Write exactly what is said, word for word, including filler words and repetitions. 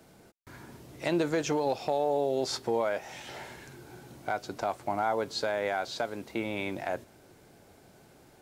Individual holes, boy, that's a tough one. I would say uh, seventeen at